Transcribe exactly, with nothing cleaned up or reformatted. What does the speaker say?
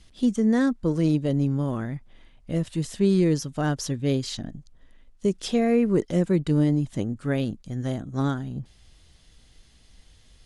He did not believe anymore, after three years of observation, that Carrie would ever do anything great in that line.